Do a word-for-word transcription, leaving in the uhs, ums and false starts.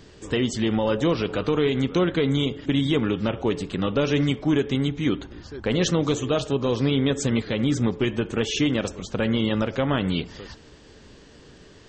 Представителей молодежи, которые не только не приемлют наркотики, но даже не курят и не пьют. Конечно, у государства должны иметься механизмы предотвращения распространения наркомании.